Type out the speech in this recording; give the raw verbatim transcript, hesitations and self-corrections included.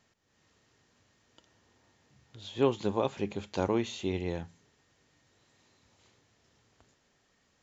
звезды в африке второй серия